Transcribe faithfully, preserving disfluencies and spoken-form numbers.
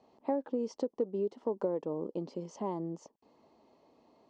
Heracles took the beautiful girdle into his hands.